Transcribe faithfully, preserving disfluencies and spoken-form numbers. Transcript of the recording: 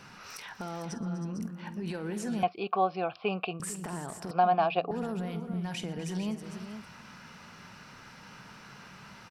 Uh, your resilience equals your thinking style. To znamená, že úroveň našej resilience